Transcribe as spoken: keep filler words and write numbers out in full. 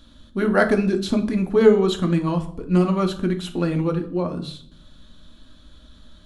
We reckoned that something queer was coming off, but none of us could explain what it was.